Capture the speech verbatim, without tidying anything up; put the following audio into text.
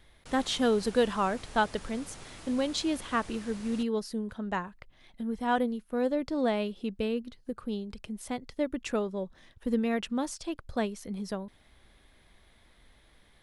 "That shows a good heart," thought the prince, "and when she is happy her beauty will soon come back." And without any further delay he begged the queen to consent to their betrothal, for the marriage must take place in his own